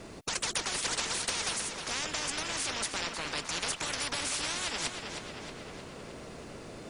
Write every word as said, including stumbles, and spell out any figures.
Porque te pasaron las caras. Tandas no lo hacemos para competir, es por diversión.